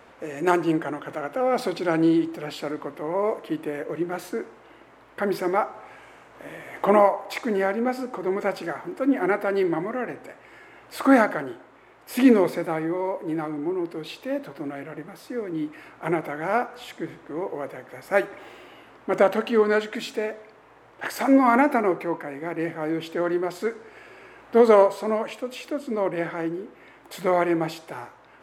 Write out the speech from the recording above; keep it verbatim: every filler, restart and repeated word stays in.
何人かの方々はそちらに行ってらっしゃることを聞いております。神様、この地区にあります子どもたちが本当にあなたに守られて健やかに次の世代を担うものとして整えられますように、あなたが祝福をお与えください。また時を同じくしてたくさんのあなたの教会が礼拝をしております。どうぞその一つ一つの礼拝に集われました